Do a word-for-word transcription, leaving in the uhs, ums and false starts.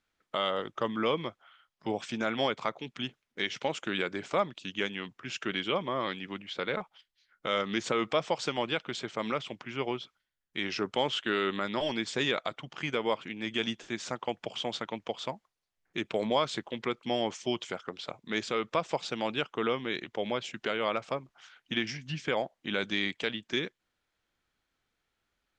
euh, comme l'homme pour finalement être accompli. Et je pense qu'il y a des femmes qui gagnent plus que des hommes hein, au niveau du salaire, euh, mais ça veut pas forcément dire que ces femmes-là sont plus heureuses. Et je pense que maintenant, on essaye à tout prix d'avoir une égalité cinquante pour cent, cinquante pour cent. Et pour moi, c'est complètement faux de faire comme ça. Mais ça veut pas forcément dire que l'homme est, pour moi, supérieur à la femme. Il est juste différent. Il a des qualités